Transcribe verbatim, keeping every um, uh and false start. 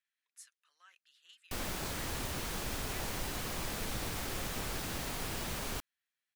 It's a polite behavior.